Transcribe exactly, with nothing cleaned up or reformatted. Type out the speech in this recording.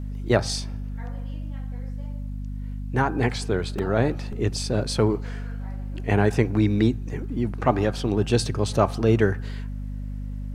Yes. Are we meeting on Thursday? Not next Thursday, right? It's uh, so, and I think we meet, you probably have some logistical stuff later.